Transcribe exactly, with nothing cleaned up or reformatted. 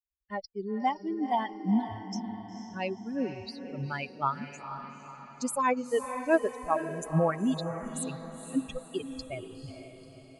At eleven that night, I rose from my glass, decided that Herbert's problem was the more immediate pressing, and took it to bed with him.